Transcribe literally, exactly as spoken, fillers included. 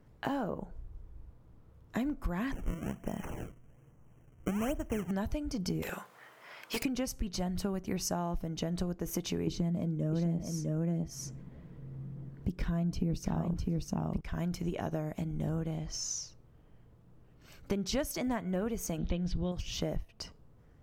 Oh, I'm grasping with this. And know that there's nothing to do. You can just be gentle with yourself and gentle with the situation and notice and notice. Be kind to yourself, kind to yourself, be kind to the other and notice. Then just in that noticing, things will shift.